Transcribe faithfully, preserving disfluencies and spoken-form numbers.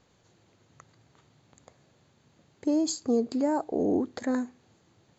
песни для утра